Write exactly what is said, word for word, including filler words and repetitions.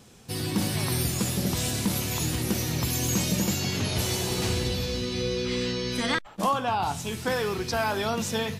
Hola, soy Fede Gurruchaga de once